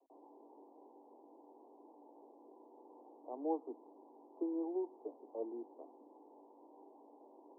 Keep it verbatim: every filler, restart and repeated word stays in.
А может, ты не лучше, Алиса?